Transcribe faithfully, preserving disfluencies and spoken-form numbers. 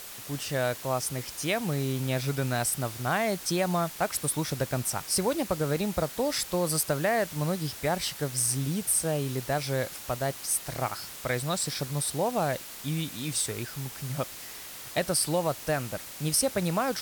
Куча классных тем и неожиданная основная тема, так что слушай до конца. Сегодня поговорим про то, что заставляет многих пиарщиков злиться или даже впадать в страх. Произносишь одно слово и, и все, их мкнет. Это слово «тендер». Не все понимают,